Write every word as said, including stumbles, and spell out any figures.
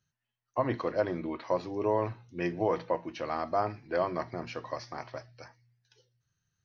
Amikor elindult hazulról, még volt papucs a lábán, de annak nem sok hasznát vette.